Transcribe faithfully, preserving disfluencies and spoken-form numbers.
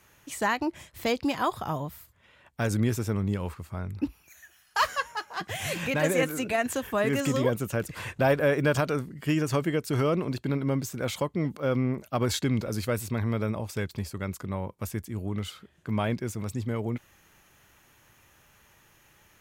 Ich sagen, fällt mir auch auf. Also mir ist das ja noch nie aufgefallen. Geht Nein, das jetzt die ganze Folge so? Es geht die ganze Zeit so. Nein, äh, in der Tat kriege ich das häufiger zu hören und ich bin dann immer ein bisschen erschrocken, ähm, aber es stimmt. Also ich weiß es manchmal dann auch selbst nicht so ganz genau, was jetzt ironisch gemeint ist und was nicht mehr ironisch.